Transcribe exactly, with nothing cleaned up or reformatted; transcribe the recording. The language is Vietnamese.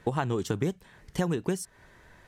Hà Nội cho biết, theo nghị quyết